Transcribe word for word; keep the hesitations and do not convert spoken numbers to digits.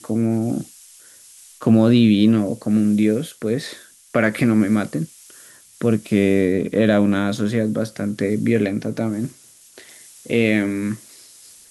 como, como divino o como un dios, pues, para que no me maten, porque era una sociedad bastante violenta también. Em,